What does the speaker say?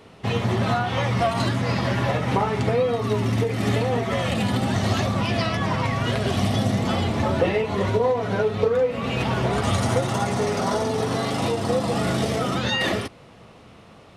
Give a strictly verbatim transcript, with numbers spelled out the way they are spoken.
Mike Bales in the sixty-nine. Dave LeBron, oh three. That might be all the